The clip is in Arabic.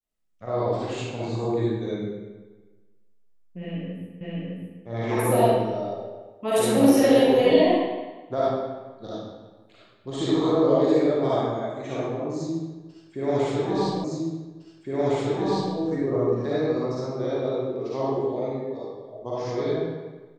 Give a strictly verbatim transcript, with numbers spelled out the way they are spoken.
اه فكرة محفظة جدا. مم. مم. يعني غير بقى حاسة ال- مش تكون السنة اللي المؤثرات وكده. قليلة. لا لا. بصي الاوتوكاد لو عايزة يبقى مع- معكيش على الكرنسي، في نوع مش فاكر اه. اسمه، في نوع مش فاكر اه. اسمه، في براندتات بقى مثلا بقى بقى له شهر صغيرين او عملاق شوية.